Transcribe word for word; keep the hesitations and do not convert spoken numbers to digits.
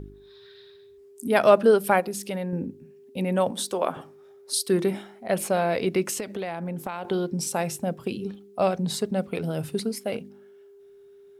Jeg oplevede faktisk en, en enorm stor støtte. Altså et eksempel er, at min far døde den sekstende april, og den syttende april havde jeg fødselsdag.